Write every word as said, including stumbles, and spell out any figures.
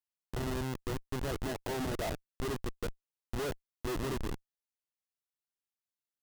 And it's like, oh my God, what is it? What, what, what is it?